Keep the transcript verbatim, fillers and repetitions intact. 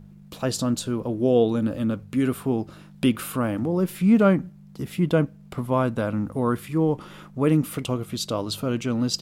placed onto a wall in a, in a beautiful big frame. Well, if you don't if you don't provide that, and, or if your wedding photography style, this photojournalist,